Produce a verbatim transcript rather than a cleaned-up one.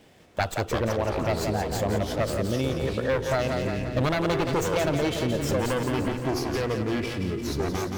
That's what you're going to want to press next. So I'm going to press the mini airplane, and then I'm going to get this animation that says, and then I'm going to get this animation that says,